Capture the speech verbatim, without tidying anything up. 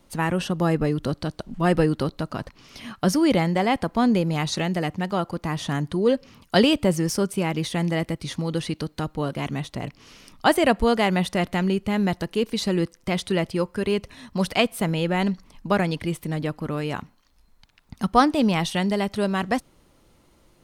város a bajba, jutottat, bajba jutottakat. Az új rendelet, a pandémiás rendelet megalkotásán túl a létező szociális rendeletet is módosította a polgármester. Azért a polgármestert említem, mert a képviselőtestület jogkörét most egy személyben Baranyi Krisztina gyakorolja. A pandémiás rendeletről már beszéltünk,